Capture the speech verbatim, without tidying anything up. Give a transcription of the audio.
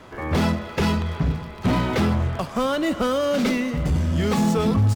Honey, honey, you're so